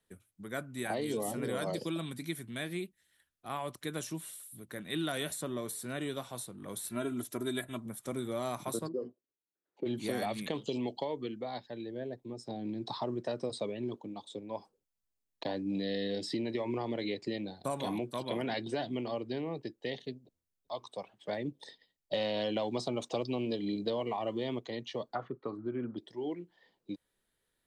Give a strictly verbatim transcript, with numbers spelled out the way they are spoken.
بجد يعني ايوه السيناريوهات دي ايوه. كل لما تيجي في دماغي اقعد كده اشوف كان ايه اللي هيحصل لو السيناريو ده حصل، لو السيناريو الافتراضي اللي احنا بنفترضه ده حصل. بالظبط. في الف... على فكره يعني في المقابل بقى، خلي بالك مثلا ان انت حرب تلاتة وسبعين لو كنا خسرناها، كان آه، سينا دي عمرها ما رجعت لنا، كان طبعا ممكن كمان طبعا. اجزاء من ارضنا تتاخد اكتر، فاهم؟ آه لو مثلا افترضنا ان الدول العربيه ما كانتش وقفت تصدير البترول